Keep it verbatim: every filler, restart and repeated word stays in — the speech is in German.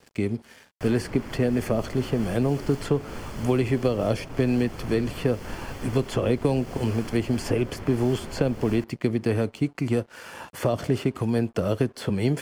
geben, weil es gibt hier eine fachliche Meinung dazu, obwohl ich überrascht bin, mit welcher Überzeugung und mit welchem Selbstbewusstsein Politiker wie der Herr Kickl hier fachliche Kommentare zum Impf